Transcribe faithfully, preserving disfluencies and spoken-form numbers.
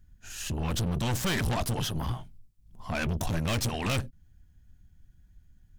说这么多废话做什么？还不快拿酒来！